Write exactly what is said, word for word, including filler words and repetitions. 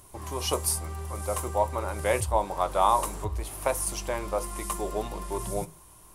schützen. Und dafür braucht man ein Weltraumradar, um wirklich festzustellen, was fliegt worum und wo